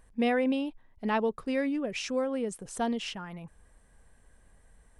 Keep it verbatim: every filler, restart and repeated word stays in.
Marry me, and I will clear you as surely as the sun is shining."